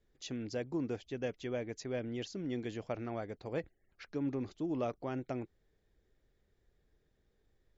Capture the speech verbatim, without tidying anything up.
chim za gun de jadap jiwa ga chiwa nirsim ning ga ji khar na wa ga thoge shkum dun zu la kwan tang